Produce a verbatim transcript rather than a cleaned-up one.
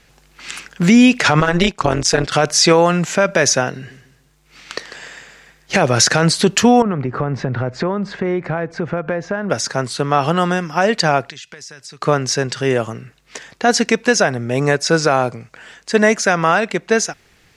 Wie kann man die Konzentration verbessern? Ja, was kannst du tun, um die Konzentrationsfähigkeit zu verbessern? Was kannst du machen, um im Alltag dich besser zu konzentrieren? Dazu gibt es eine Menge zu sagen. Zunächst einmal gibt es